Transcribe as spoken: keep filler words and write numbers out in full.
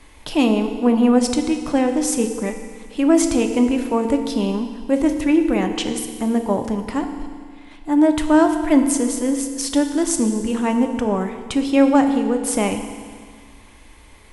came when he was to declare the secret, he was taken before the king with the three branches and the golden cup. And the twelve princesses stood listening behind the door to hear what he would say.